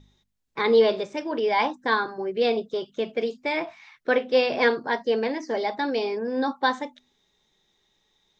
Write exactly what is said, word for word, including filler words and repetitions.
A nivel de seguridad estaba muy bien y qué, qué triste, porque em, aquí en Venezuela también nos pasa